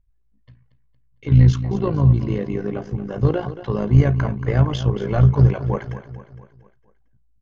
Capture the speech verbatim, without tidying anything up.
El escudo nobiliario de la fundadora todavía campeaba sobre el arco de la puerta.